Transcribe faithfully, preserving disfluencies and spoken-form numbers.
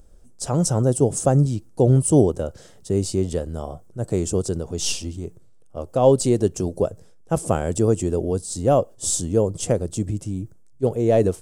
常常在做翻译工作的这一些人哦，那可以说真的会失业。呃，高阶的主管他反而就会觉得，我只要使用 ChatGPT， 用 A I 的